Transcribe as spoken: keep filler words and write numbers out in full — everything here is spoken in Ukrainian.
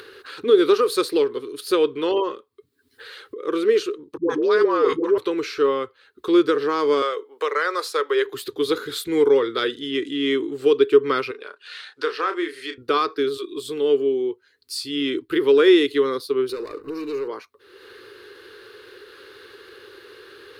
Ну, не те, що все сложно, все одно, розумієш, проблема в тому, що коли держава бере на себе якусь таку захисну роль, да, і, і вводить обмеження, державі віддати з, знову ці привілеї, які вона на себе взяла, дуже-дуже важко.